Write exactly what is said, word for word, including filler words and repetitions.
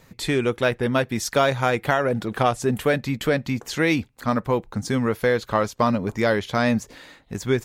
Two look like they might be sky-high car rental costs in twenty twenty-three. Conor Pope, Consumer Affairs correspondent with the Irish Times, is with